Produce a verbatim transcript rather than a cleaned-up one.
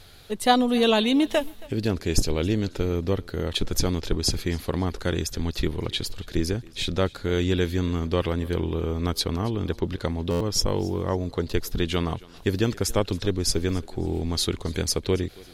Cetățeanul e la limită? Evident că este la limită, doar că cetățeanul trebuie să fie informat care este motivul acestor crize și dacă ele vin doar la nivel național în Republica Moldova sau au un context regional. Evident că statul trebuie să vină cu măsuri compensatorii.